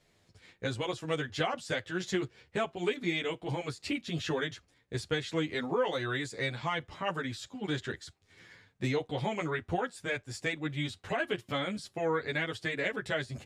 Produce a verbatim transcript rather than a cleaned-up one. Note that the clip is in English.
as well as from other job sectors to help alleviate Oklahoma's teaching shortage, especially in rural areas and high-poverty school districts. The Oklahoman reports that the state would use private funds for an out-of-state advertising